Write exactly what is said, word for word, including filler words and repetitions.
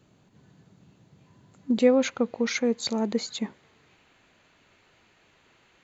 девушка кушает сладости